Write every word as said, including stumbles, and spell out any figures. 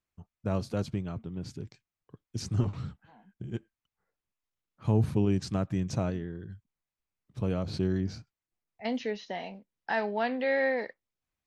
that was that's being optimistic. It's no. It, hopefully, it's not the entire playoff series. Interesting. I wonder.